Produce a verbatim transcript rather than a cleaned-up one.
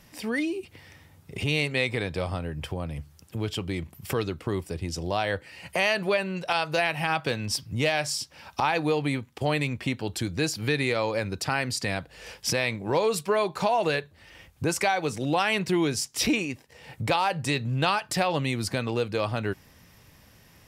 three, he ain't making it to one hundred twenty, which will be further proof that he's a liar. And when uh, that happens, yes, I will be pointing people to this video and the timestamp saying, Rosebro called it. This guy was lying through his teeth. God did not tell him he was going to live to one hundred.